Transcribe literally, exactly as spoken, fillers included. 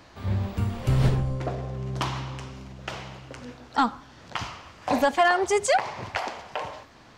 Aa, Zafer amcacığım.